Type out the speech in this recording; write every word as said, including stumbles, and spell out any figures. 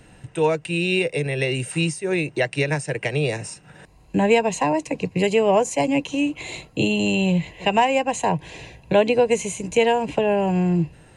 Todo aquí en el edificio y, y aquí en las cercanías. No había pasado esto aquí. Yo llevo once años aquí y jamás había pasado. Lo único que se sintieron fueron